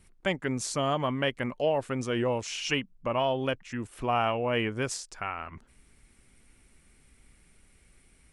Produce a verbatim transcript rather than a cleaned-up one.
thinking some are making orphans of your sheep, but I'll let you fly away this time.